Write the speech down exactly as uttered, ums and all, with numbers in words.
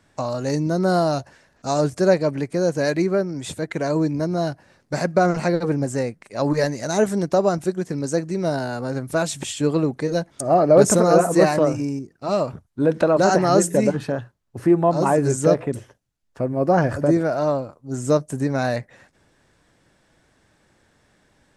اه لان انا آه، قلت لك قبل كده تقريبا، مش فاكر قوي ان انا بحب اعمل حاجه بالمزاج، او يعني انا عارف ان طبعا فكره المزاج دي ما ما تنفعش في الشغل وكده. اه لو انت بس ف... انا لا قصدي بص، يعني اه لا انت لو لا، فاتح انا بيت يا قصدي باشا وفي مام قصدي عايزه تاكل، بالظبط. فالموضوع دي هيختلف. اه بالظبط دي معاك.